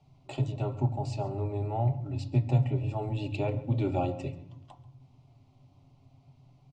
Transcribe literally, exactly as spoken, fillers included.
Le crédit d'impôt concerne nommément le spectacle vivant musical ou de variétés.